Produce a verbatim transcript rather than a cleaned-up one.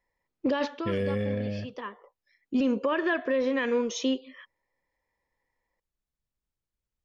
Gastos de Eh, publicitat: l'import del present anunci